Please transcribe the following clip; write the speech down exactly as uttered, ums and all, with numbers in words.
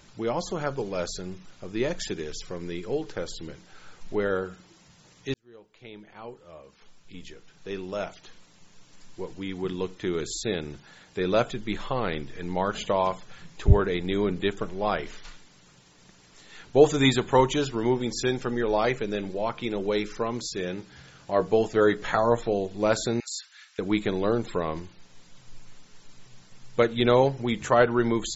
We also have the lesson of the Exodus from the Old Testament, where Israel came out of Egypt. They left what we would look to as sin. They left it behind and marched off toward a new and different life. Both of these approaches, removing sin from your life and then walking away from sin, are both very powerful lessons that we can learn from. But, you know, we try to remove